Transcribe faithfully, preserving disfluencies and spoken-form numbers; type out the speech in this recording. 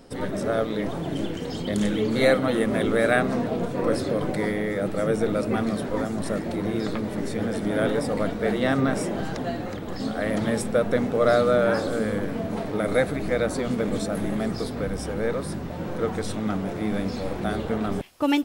Indispensable en el invierno y en el verano, pues porque a través de las manos podemos adquirir infecciones virales o bacterianas. En esta temporada eh, la refrigeración de los alimentos perecederos creo que es una medida importante. Una